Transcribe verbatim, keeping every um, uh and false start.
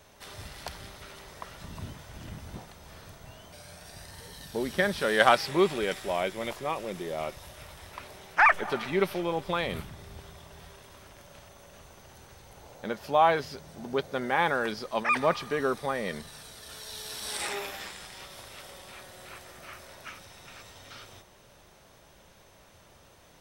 But we can show you how smoothly it flies when it's not windy out. It's a beautiful little plane. And it flies with the manners of a much bigger plane.